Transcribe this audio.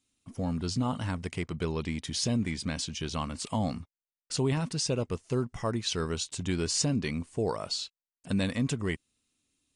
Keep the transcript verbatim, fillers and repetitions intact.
Form does not have the capability to send these messages on its own, so we have to set up a third-party service to do the sending for us, and then integrate